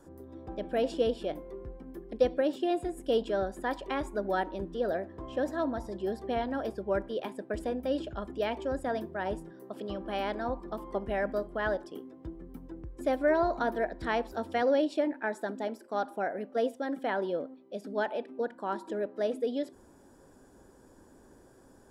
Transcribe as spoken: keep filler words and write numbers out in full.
Depreciation. A depreciation schedule such as the one in Tiller shows how much a used piano is worthy as a percentage of the actual selling price of a new piano of comparable quality. Several other types of valuation are sometimes called for. Replacement value is what it would cost to replace the used